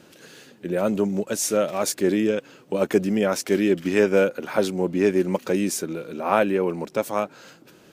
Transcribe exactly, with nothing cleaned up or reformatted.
اللي عندهم مؤسسة عسكرية وأكاديمية عسكرية بهذا الحجم وبهذه المقاييس العالية والمرتفعة